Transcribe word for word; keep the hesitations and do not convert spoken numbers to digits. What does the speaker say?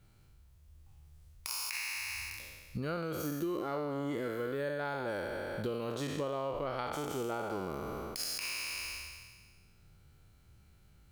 Nyɔnu si do awu ɣi evelia la le dɔnɔdzikpɔlawo ƒe hatsotso la dome.